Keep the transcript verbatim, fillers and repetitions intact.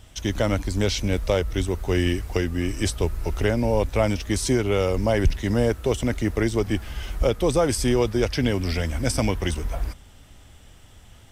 Kajmak izmješan je taj proizvod koji, koji bi isto pokrenuo. Travnički sir, majvički med, to su neki proizvodi. To zavisi od jačine udruženja, ne samo od proizvoda.